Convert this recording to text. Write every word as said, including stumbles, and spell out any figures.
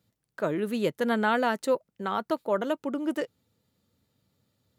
கழுவி எத்தன நாள் ஆச்சோ, நாத்தம் குடல புடுங்குது.